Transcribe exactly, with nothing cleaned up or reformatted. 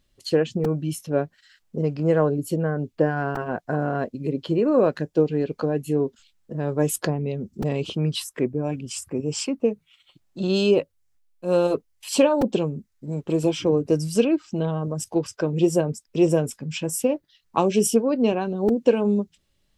вчерашнее убийство генерал-лейтенанта Игоря Кириллова, который руководил войсками химической и биологической защиты. И вчера утром произошел этот взрыв на московском Рязанском шоссе, а уже сегодня рано утром